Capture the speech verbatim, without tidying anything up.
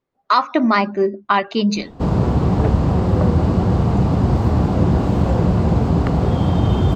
After Michael Arcangel.